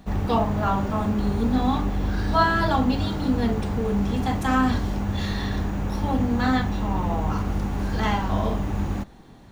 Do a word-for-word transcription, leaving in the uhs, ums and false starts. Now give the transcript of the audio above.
กองเราตอนนี้เนาะว่าเราไม่ได้มีเงินทุนที่จะจ้างคนมากพอแล้ว